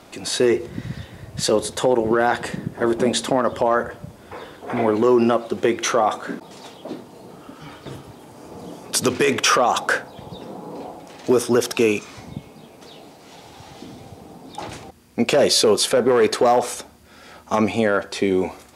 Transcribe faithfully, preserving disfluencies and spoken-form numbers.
You can see. So it's a total wreck. Everything's torn apart. And we're loading up the big truck. It's the big truck with lift gate. Okay, so it's February twelfth. I'm here to